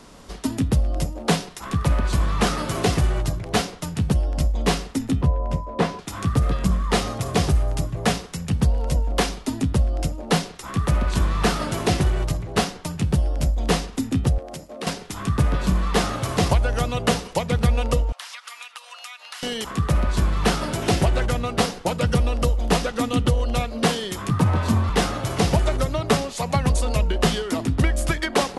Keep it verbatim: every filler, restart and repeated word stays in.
Mix the hip hop